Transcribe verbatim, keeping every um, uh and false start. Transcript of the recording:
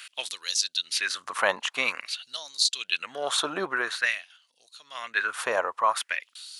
of the residences of the French kings, none stood in a more salubrious air, or commanded a fairer prospect.